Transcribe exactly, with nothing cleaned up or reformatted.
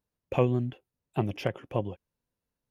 Poland and the Czech Republic.